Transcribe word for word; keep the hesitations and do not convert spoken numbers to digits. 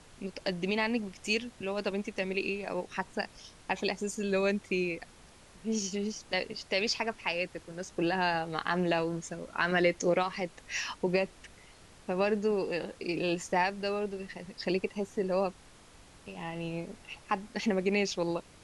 متقدمين عنك بكتير، اللي هو طب انت بتعملي ايه؟ او حاسه، عارفه الاحساس اللي هو انت مش مش مش بتعمليش حاجه في حياتك، والناس كلها عامله ومسو- عملت وراحت وجت. فبرضو الاستيعاب ده برضو بيخ- بيخليكي تحسي اللي هو يعني حد احنا ما جيناش والله.